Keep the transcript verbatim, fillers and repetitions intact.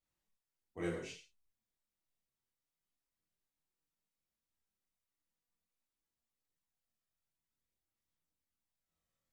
قول يا باشا.